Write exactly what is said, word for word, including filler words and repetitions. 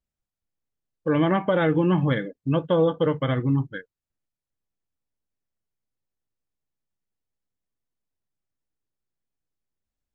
Por lo menos para algunos juegos. No todos, pero para algunos juegos.